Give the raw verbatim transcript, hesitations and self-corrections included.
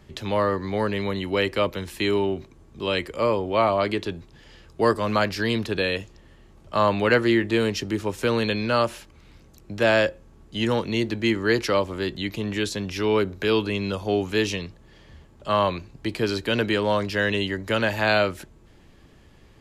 Tomorrow morning when you wake up and feel like, oh, wow, I get to work on my dream today. Um, whatever you're doing should be fulfilling enough that you don't need to be rich off of it. You can just enjoy building the whole vision, um, because it's going to be a long journey. You're going to have